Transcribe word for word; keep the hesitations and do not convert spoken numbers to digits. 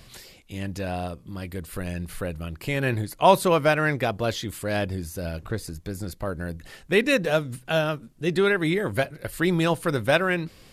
And uh, my good friend, Fred Von Cannon, who's also a veteran. God bless you, Fred, who's uh, Chris's business partner. They did. Uh, uh, they do it every year. Vet, a free meal for the veteran.